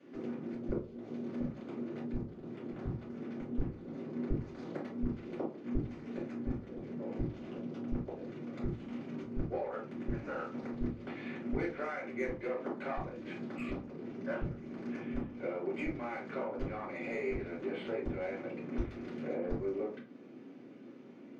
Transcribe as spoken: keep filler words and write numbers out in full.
Walter, we're trying to get Governor College. Yeah. Uh, would you mind calling Johnny Hayes and just say to him that uh, we looked